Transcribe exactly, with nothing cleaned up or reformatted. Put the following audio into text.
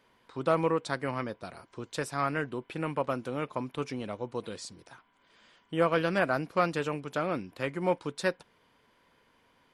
부담으로 작용함에 따라 부채 상한을 높이는 법안 등을 검토 중이라고 보도했습니다. 이와 관련해 란푸안 재정부장은 대규모 부채